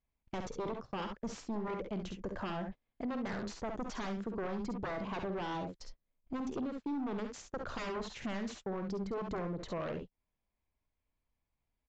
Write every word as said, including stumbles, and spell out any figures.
At eight o'clock a steward entered the car and announced that the time for going to bed had arrived, and in a few minutes the car was transformed into a dormitory.